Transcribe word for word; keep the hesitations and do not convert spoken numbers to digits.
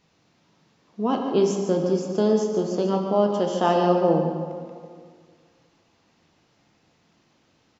what is the distance to Singapore Cheshire Home